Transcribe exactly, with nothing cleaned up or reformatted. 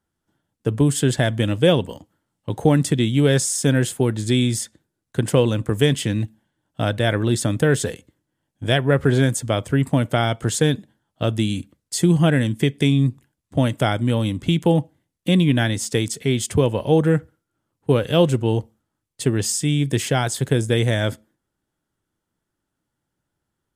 the boosters have been available. According to the U S Centers for Disease Control and Prevention uh, data released on Thursday, that represents about three point five percent of the two hundred fifteen point five million people in the United States age twelve or older who are eligible to receive the shots because they have